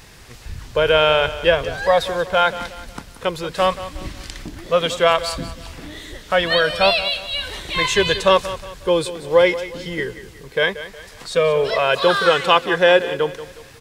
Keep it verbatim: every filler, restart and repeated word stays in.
But uh, yeah, Frost River pack comes with a tump, leather straps. How you wear a tump? Make sure the tump goes right here. Okay, so uh, don't put it on top of your head and don't